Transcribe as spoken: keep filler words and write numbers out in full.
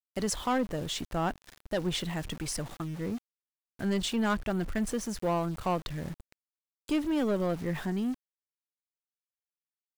It is hard, though, she thought, that we should have to be so hungry. And then she knocked on the princess's wall and called to her, "Give me a little of your honey."